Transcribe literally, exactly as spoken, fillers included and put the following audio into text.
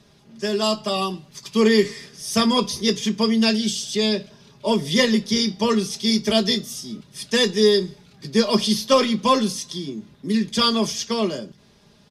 Te lata, w których samotnie przypominaliście o wielkiej polskiej tradycji. Wtedy, gdy o historii Polski milczano w szkole.